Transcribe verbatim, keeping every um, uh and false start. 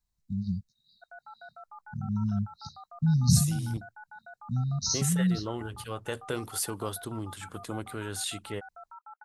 Uhum. Sim. Tem série longa que eu até tanco se eu gosto muito. Tipo, tem uma que eu já assisti que é